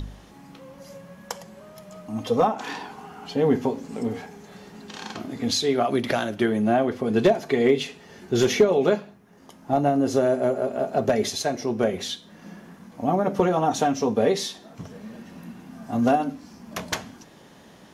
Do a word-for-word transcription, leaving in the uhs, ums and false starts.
onto that. See, we put, we've, you can see what we're kind of doing there. We put in the depth gauge, there's a shoulder, and then there's a, a, a base, a central base. Well, I'm going to put it on that central base, and then